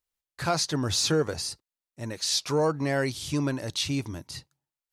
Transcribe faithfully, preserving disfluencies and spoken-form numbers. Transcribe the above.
customer service, and extraordinary human achievement.